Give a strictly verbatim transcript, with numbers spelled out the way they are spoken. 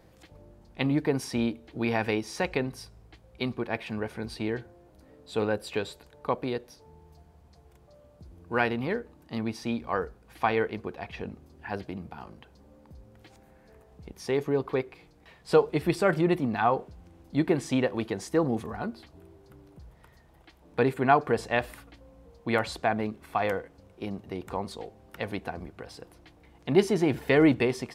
And you can see we have a second input action reference here. So let's just copy it right in here, and we see our fire input action has been bound. Hit save real quick. So if we start Unity now, you can see that we can still move around. But if we now press F, we are spamming fire in the console every time we press it. And this is a very basic